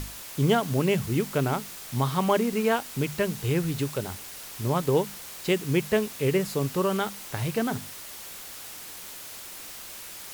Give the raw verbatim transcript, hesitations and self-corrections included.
ᱤᱧᱟᱹᱜ ᱢᱚᱱᱮ ᱦᱩᱭᱩᱜ ᱠᱟᱱᱟ ᱢᱟᱦᱟᱢᱟᱹᱨᱤ ᱨᱮᱭᱟᱜ ᱢᱤᱫᱴᱟᱝ ᱰᱷᱮᱣ ᱦᱤᱡᱩᱜ ᱠᱟᱱᱟ ᱾ ᱱᱚᱶᱟ ᱫᱚ ᱪᱮᱫ ᱢᱤᱫᱴᱟᱝ ᱮᱲᱮ ᱥᱚᱱᱛᱚᱨᱟᱱᱟᱜ ᱛᱟᱦᱮᱸ ᱠᱟᱱᱟ ?